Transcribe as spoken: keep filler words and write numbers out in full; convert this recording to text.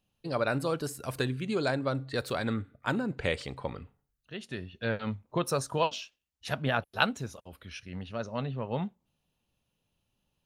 Aber dann sollte es auf der Videoleinwand ja zu einem anderen Pärchen kommen. Richtig. Ähm, kurzer Squash. Ich habe mir Atlantis aufgeschrieben. Ich weiß auch nicht warum.